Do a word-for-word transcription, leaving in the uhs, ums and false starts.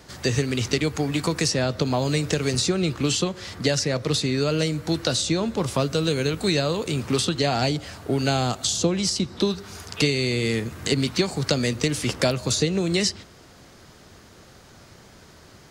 Desde el Ministerio Público que se ha tomado una intervención, incluso ya se ha procedido a la imputación por falta del deber del cuidado, incluso ya hay una solicitud que emitió justamente el fiscal José Núñez.